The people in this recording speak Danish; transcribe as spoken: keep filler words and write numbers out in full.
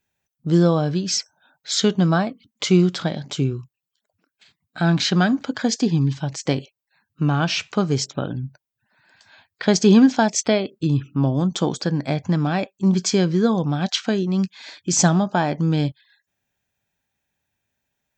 Hvidovre Avis, syttende maj tyve treogtyve. Arrangement på Kristi Himmelfartsdag. March på Vestvolden. Kristi Himmelfartsdag i morgen, torsdag den attende maj, inviterer Hvidovre Marchforening i samarbejde med